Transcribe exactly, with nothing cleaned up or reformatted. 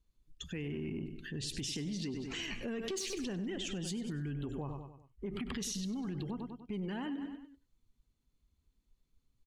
très, très spécialisé. Euh, qu'est-ce qui vous a amené à choisir le droit, et plus précisément le droit pénal